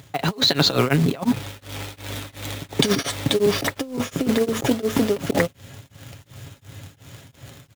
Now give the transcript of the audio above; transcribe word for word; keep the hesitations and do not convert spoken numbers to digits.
Hos en servern, ja. Doof, doof, doof, doof, doof, doof, doof.